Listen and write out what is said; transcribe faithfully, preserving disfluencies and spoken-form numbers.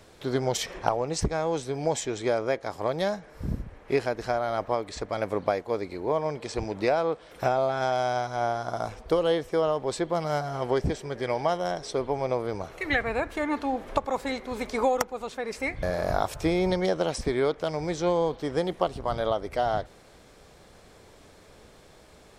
του δημοσίου. Αγωνίστηκα ως δημόσιος για δέκα χρόνια. Είχα τη χαρά να πάω και σε πανευρωπαϊκό δικηγόρο και σε μουντιάλ, αλλά τώρα ήρθε η ώρα, όπως είπα, να βοηθήσουμε την ομάδα στο επόμενο βήμα. Τι βλέπετε, ποιο είναι το, το προφίλ του δικηγόρου ποδοσφαιριστή? Ε, αυτή είναι μια δραστηριότητα, νομίζω ότι δεν υπάρχει πανελλαδικά.